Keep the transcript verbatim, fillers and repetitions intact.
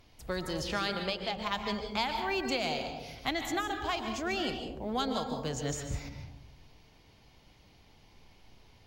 Birds is trying to make that happen every day, and it's not a pipe dream for one local business.